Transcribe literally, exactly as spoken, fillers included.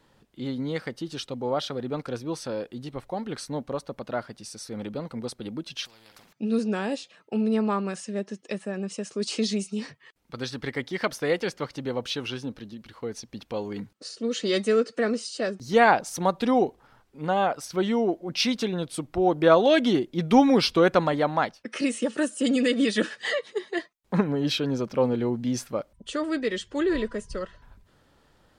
и не хотите, чтобы у вашего ребенка разбился Эдипов комплекс, ну, просто потрахайтесь со своим ребенком, господи, будьте человеком. Ну, знаешь, у меня мама советует это на все случаи жизни. Подожди, при каких обстоятельствах тебе вообще в жизни при- приходится пить полынь? Слушай, я делаю это прямо сейчас. Я смотрю на свою учительницу по биологии и думаю, что это моя мать. Крис, я просто тебя ненавижу. Мы еще не затронули убийство. Че выберешь, пулю или костер?